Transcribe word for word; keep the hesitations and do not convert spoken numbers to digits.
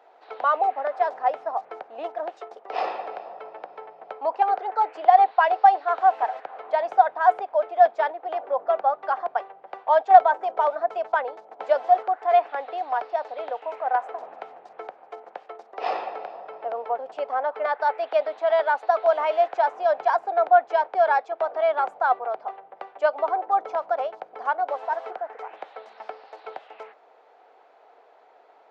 मामू भणचा घाई सह लिंक रही। मुख्यमंत्री जिले में पानी पाई हाहाकार चार सौ अठाशी कोटी जानीपिली प्रकल्प कहा अंचलवासी पाऊना पानी जगदलपुर ठारे हांडी माठिया धरी लोकों रास्ता एवं बढ़ुची धान किणा ताती केन्दुझर रास्ता को ओह्लाइले चाषी अचाश नंबर जातीय राजपथ में रास्ता अवरोध जगमोहनपुर छकरे धान बसार प्रतिबाद।